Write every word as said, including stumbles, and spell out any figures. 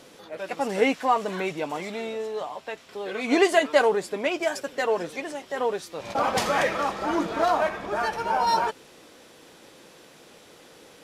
Ik heb een hekel aan de media, man. Jullie, uh, altijd, uh, jullie zijn terroristen. Media is de terrorist. Jullie zijn terroristen.